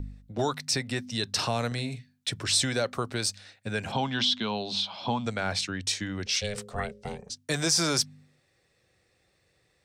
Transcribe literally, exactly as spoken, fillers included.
work to get the autonomy to pursue that purpose, and then hone your skills, hone the mastery to achieve great things. And this is a